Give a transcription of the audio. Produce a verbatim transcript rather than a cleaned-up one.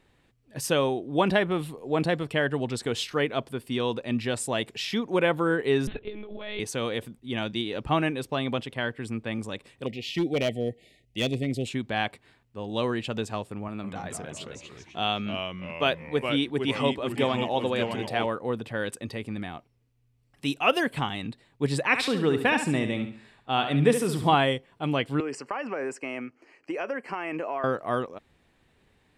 So one type of one type of character will just go straight up the field and just like shoot whatever is in the way. So if, you know, the opponent is playing a bunch of characters and things, like it'll just shoot whatever. The other things will shoot back. They'll lower each other's health and one of them dies eventually. Um, um, but with but the with, with the hope the, of going all the way up to the tower or the turrets and taking them out. The other kind, which is actually, actually really, really fascinating, fascinating uh, and, and this, this is why I'm like really surprised by this game. The other kind are are